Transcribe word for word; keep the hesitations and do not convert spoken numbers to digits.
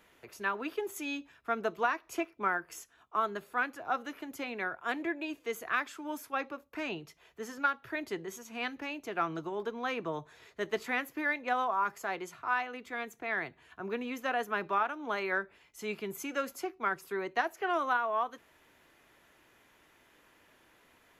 Now we can see from the black tick marks on the front of the container underneath this actual swipe of paint, this is not printed, this is hand painted on the golden label, that the transparent yellow oxide is highly transparent. I'm going to use that as my bottom layer so you can see those tick marks through it. That's going to allow all the